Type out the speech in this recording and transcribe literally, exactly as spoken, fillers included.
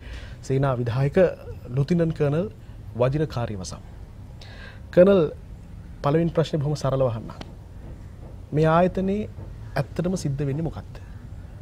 सेना विधायक लुतिनंट कर्नल වදින කාර්යවසම්. कर्नल පළවෙනි ප්‍රශ්නේ බොහොම සරලව අහන්න. මේ ආයතනයේ ඇත්තටම සිද්ධ වෙන්නේ මොකක්ද?